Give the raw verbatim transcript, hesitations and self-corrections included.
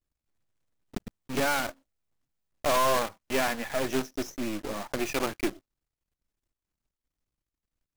يعني اه يعني حاجة تسييق اه حاجة شبه كده.